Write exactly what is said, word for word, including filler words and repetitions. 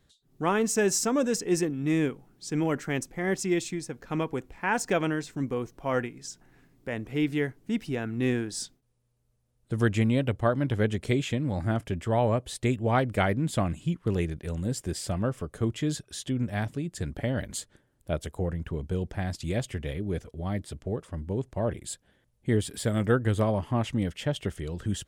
Ryan says some of this isn't new. Similar transparency issues have come up with past governors from both parties. Ben Pavier, V P M News. The Virginia Department of Education will have to draw up statewide guidance on heat-related illness this summer for coaches, student-athletes, and parents. That's according to a bill passed yesterday with wide support from both parties. Here's Senator Ghazala Hashmi of Chesterfield, who